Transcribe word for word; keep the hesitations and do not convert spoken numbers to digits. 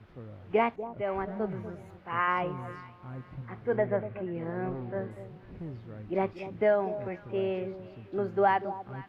Gratidão a todos os pais, a todas as crianças. Gratidão por ter nos doado